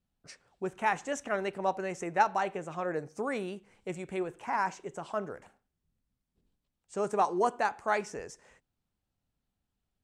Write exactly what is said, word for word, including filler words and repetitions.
With cash discounting, they come up and they say that bike is one hundred three. If you pay with cash, it's one hundred. So it's about what that price is.